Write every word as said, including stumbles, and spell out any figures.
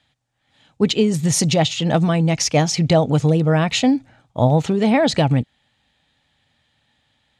which is the suggestion of my next guest who dealt with labor action all through the Harris government.